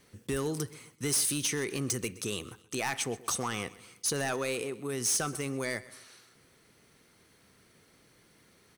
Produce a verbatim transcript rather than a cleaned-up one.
build this feature into the game, the actual client. So that way it was something where